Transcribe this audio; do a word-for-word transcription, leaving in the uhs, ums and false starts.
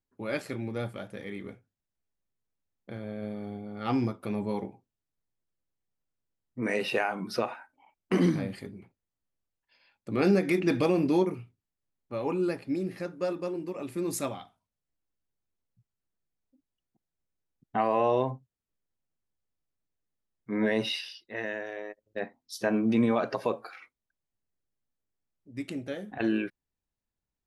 واخر مدافع تقريبا. آه عمك كانافارو. ماشي يا عم، صح. اي خدمه. طب بما انك جيت للبالون دور، فاقول لك مين خد بقى البالون دور ألفين وسبعة. اه، ماشي. آه، استنى اديني وقت افكر. ديك انت.